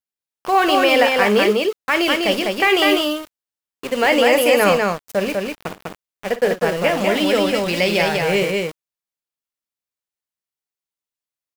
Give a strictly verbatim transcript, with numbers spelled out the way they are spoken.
கோணி மேல அணில் அணில் கையில் கனி. இது மாதிரி நீங்க செய்யணும் சொல்லி சொல்லி பார்க்கணும். அடுத்தது பாருங்க, மொழியோடு விளையாடு.